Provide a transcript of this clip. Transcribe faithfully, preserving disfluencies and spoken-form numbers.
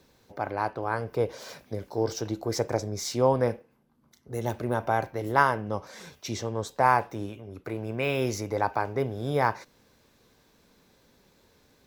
Ho parlato anche nel corso di questa trasmissione nella prima parte dell'anno, ci sono stati i primi mesi della pandemia